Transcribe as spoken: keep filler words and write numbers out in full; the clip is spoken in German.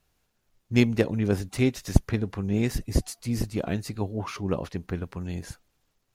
Neben der Universität des Peloponnes ist diese die einzige Hochschule auf dem Peloponnes.